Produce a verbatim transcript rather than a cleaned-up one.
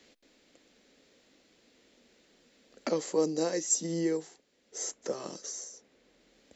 афанасьев стас